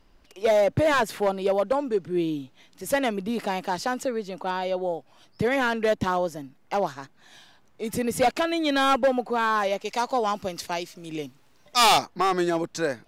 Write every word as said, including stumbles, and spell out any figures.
yeah payers for no ye wo don bebre te se na medi kan ka Ashanti region kwa ye wo three hundred thousand e wa ha iti ni se aka ni nyina bom kwa ye keka kwa one point five million ah ma me nya botre